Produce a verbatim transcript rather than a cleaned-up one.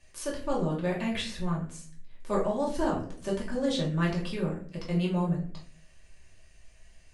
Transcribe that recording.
that followed were anxious ones, for all felt that a collision might occur at any moment.